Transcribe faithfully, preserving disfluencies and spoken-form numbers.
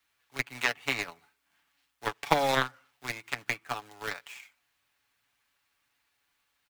we can get healed. We're poor, we can become rich.